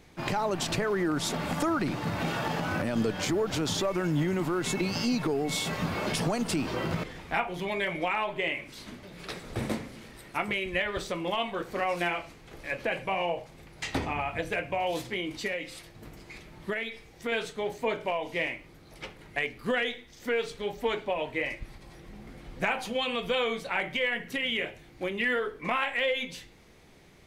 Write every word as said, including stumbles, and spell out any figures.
College Terriers thirty and the Georgia Southern University Eagles twenty. That was one of them wild games. I mean, there was some lumber thrown out at that ball uh, as that ball was being chased. Great physical football game. A great physical football game. That's one of those, I guarantee you, when you're my age,